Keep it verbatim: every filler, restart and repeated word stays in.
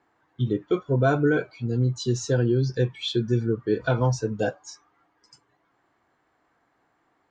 Il est peu probable qu'une amitié sérieuse ait pu se développer avant cette date.